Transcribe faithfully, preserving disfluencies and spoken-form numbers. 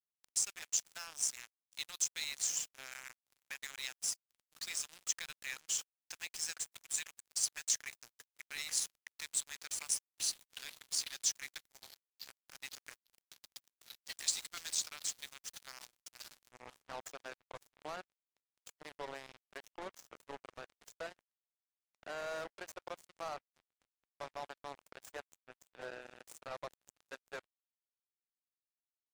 Sabemos que na Ásia e noutros países uh, do Médio Oriente utilizam muitos caracteres, também quisemos produzir o conhecimento de escrita. E para isso temos uma interface de conhecimento de escrita com a dita P. Este equipamento estará disponível em Portugal em alfabet do próximo ano, disponível em três cores, azul, vermelho e castanho. Uh, o preço aproximado, normalmente não referenciamos, mas uh, será abaixo de cem euros.